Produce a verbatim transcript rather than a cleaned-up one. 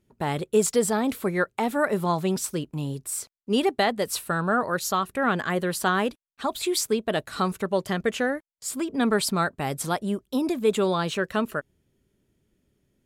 Bed is designed for your ever-evolving sleep needs. Need a bed that's firmer or softer on either side? Helps you sleep at a comfortable temperature? Sleep Number smart beds let you individualize your comfort.